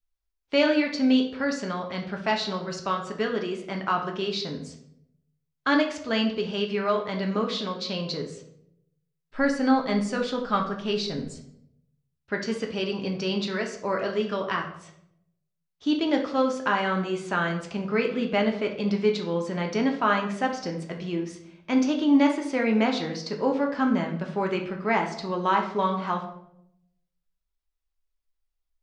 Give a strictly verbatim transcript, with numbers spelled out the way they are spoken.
Failure to meet personal and professional responsibilities and obligations. Unexplained behavioral and emotional changes. Personal and social complications. Participating in dangerous or illegal acts. Keeping a close eye on these signs can greatly benefit individuals in identifying substance abuse and taking necessary measures to overcome them before they progress to a lifelong health